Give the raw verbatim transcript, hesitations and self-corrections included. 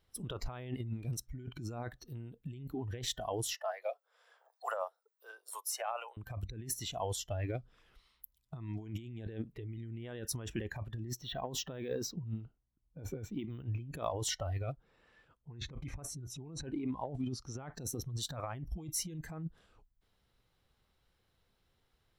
zu unterteilen in, ganz blöd gesagt, in linke und rechte Aussteiger oder äh, soziale und kapitalistische Aussteiger. Ähm, wohingegen ja der, der Millionär ja zum Beispiel der kapitalistische Aussteiger ist und F F eben ein linker Aussteiger. Und ich glaube, die Faszination ist halt eben auch, wie du es gesagt hast, dass man sich da rein projizieren kann.